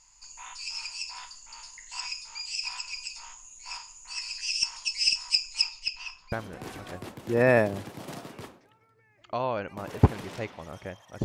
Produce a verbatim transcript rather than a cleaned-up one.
Camera, okay. Yeah. Oh, and it might, it's going to be take one, okay.